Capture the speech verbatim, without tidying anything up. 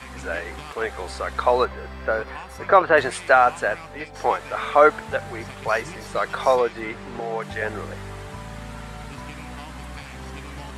is a clinical psychologist. So the conversation starts at this point, the hope that we place in psychology more generally.